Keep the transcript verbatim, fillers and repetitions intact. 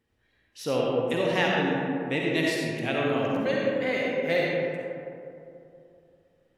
So it'll happen maybe next week. I don't know. Hey, hey, hey.